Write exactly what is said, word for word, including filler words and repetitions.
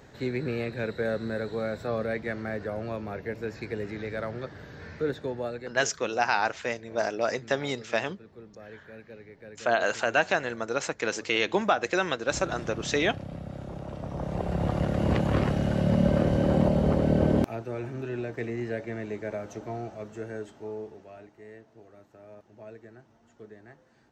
की भी नहीं है घर पे। अब मेरे को ऐसा हो रहा है कि अब मैं जाऊँगा मार्केट से इसकी कलेजी लेकर आऊँगा, फिर इसको उबाल के الناس كلها عارفاني بقى اللي هو انت مين فاهم. बिल्कुल बारीक कर करके करके ف... فده كان المدرسة الكلاسيكية. جم بعد كده المدرسة الأندلسية. तो अल्हम्दुलिल्लाह कलेजी जाके मैं लेकर आ चुका हूँ। अब जो है उसको उबाल के थोड़ा सा उबाल के ना उसको देना है।